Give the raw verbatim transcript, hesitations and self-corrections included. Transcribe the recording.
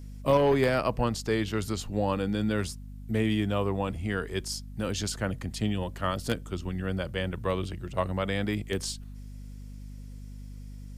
oh yeah, up on stage there's this one, and then there's maybe another one here. It's no, it's just kind of continual and constant, because when you're in that band of brothers like you're talking about, Andy, it's